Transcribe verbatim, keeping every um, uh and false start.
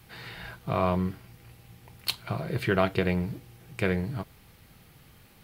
um, uh, if you're not getting getting